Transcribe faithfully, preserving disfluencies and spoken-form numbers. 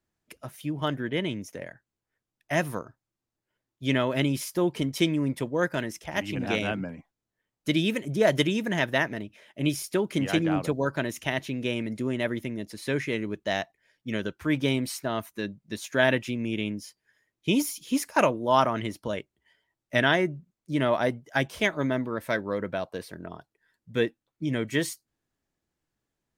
a few hundred innings there ever, you know, and he's still continuing to work on his catching game. Did he even have that many? Did he even, yeah, did he even have that many? And he's still continuing yeah, to it. work on his catching game and doing everything that's associated with that, you know, the pregame stuff, the, the strategy meetings. He's, he's got a lot on his plate. And I, you know, I, I can't remember if I wrote about this or not, but, you know, just